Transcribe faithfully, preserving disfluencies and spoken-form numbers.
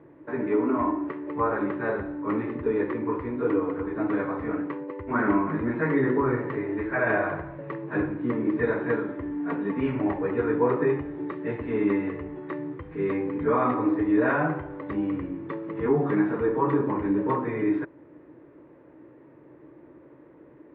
hacen que uno pueda realizar con éxito y al cien por ciento lo, lo que tanto le apasiona. Bueno, el mensaje que le puedo eh, dejar a, a quien quisiera hacer atletismo o cualquier deporte es que, que lo hagan con seriedad y que busquen hacer deporte, porque el deporte es